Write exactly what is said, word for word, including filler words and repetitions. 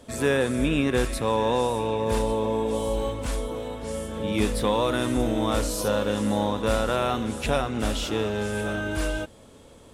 زمیر تا یه تار مو از سر مادرم کم نشه.